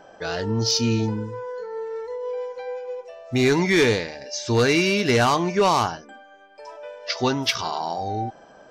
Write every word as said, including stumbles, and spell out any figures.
人心。明月随凉院，春潮